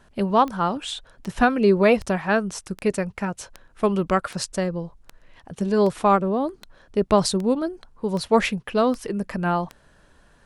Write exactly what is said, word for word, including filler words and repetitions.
In one house, the family waved their hands to Kit and Kat from the breakfast table, and a little farther on, they passed a woman who was washing clothes in the canal.